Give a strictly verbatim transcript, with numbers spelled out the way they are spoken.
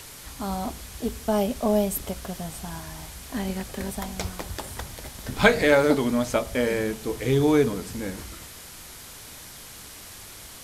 あ、いっぱい応援してください。ありがとうございます。はい、えー、ありがとうございました。えっと英語へのですね